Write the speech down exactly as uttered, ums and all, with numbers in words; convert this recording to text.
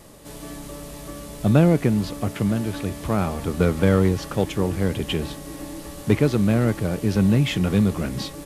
Americans are tremendously proud of their various cultural heritages. Because America is a nation of immigrants,